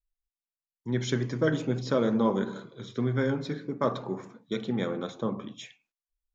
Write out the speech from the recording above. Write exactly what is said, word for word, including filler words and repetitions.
Nie przewidywaliśmy wcale nowych, zdumiewających wypadków, jakie miały nastąpić